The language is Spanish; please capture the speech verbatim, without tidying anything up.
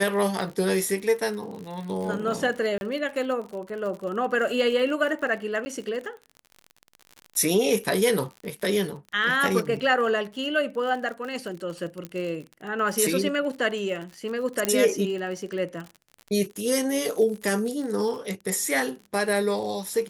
perros ante una bicicleta, no, no, no. No, no se atreven. Mira qué loco, qué loco. No, pero ¿y ahí hay lugares para alquilar bicicleta? Sí, está lleno, está lleno. Ah, está porque lleno. Claro, la alquilo y puedo andar con eso entonces, porque, ah, no, así sí. Eso sí me gustaría, sí me gustaría sí, así y, la bicicleta. Y tiene un camino especial para los